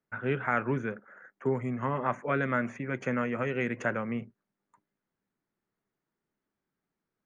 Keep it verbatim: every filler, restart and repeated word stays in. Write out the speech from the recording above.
تحقیر هر روزه، توهین‌ها، افعال منفی و کنایه‌های غیر کلامی.